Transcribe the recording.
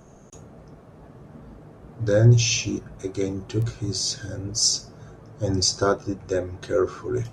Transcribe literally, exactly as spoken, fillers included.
Then she again took his hands and studied them carefully.